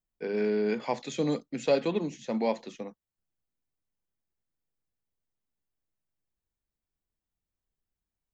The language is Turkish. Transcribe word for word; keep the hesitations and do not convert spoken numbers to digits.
Ee, hafta sonu müsait olur musun sen bu hafta sonu?